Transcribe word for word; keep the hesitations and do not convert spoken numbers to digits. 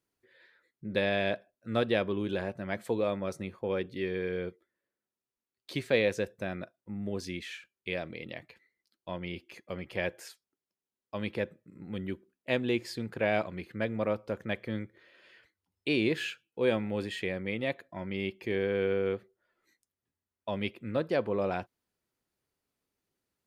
de nagyjából úgy lehetne megfogalmazni, hogy kifejezetten mozis élmények, amik, amiket, amiket mondjuk emlékszünk rá, amik megmaradtak nekünk, és olyan mozis élmények, amik, amik nagyjából alá